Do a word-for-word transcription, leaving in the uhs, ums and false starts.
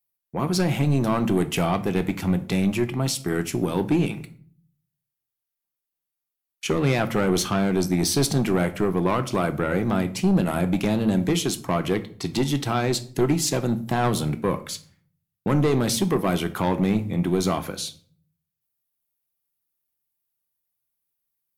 Why was I hanging on to a job that had become a danger to my spiritual well-being? Shortly after I was hired as the assistant director of a large library, my team and I began an ambitious project to digitize thirty-seven thousand books. One day my supervisor called me into his office.